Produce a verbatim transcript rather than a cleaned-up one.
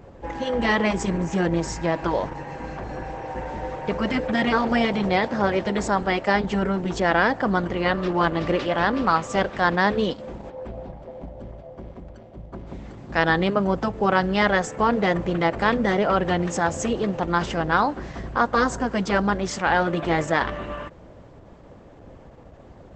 hingga rezim Zionis jatuh. Dikutip dari Al-Mayadin.net, hal itu disampaikan juru bicara Kementerian Luar Negeri Iran, Nasser Kanani. Kanani mengutuk kurangnya respon dan tindakan dari organisasi internasional atas kekejaman Israel di Gaza.